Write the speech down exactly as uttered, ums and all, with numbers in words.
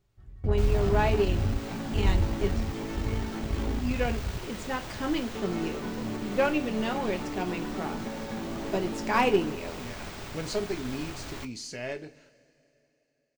when you're writing and it's you don't it's not coming from you. You don't even know where it's coming from, but it's guiding you. Yeah. When something needs to be said,